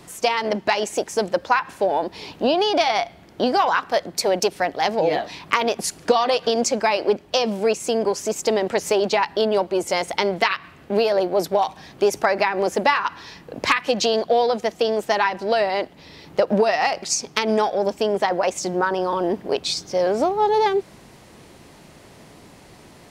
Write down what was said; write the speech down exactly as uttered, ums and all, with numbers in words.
understand the basics of the platform, you need to you go up it to a different level, yeah. and it's got to integrate with every single system and procedure in your business, and that really was what this program was about. Packaging all of the things that I've learned that worked and not all the things I wasted money on, which there was a lot of them.